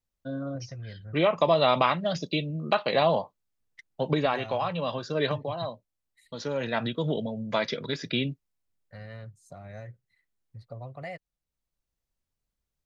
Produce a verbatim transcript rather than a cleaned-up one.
Ờ, Hai trăm nghìn thôi. Riot có bao giờ bán skin đắt vậy đâu. Hồi, bây giờ thì Giờ có nhưng mà hồi xưa thì không có đâu. Hồi xưa thì làm gì có vụ mà vài triệu một cái skin. à trời ơi, còn con có đấy.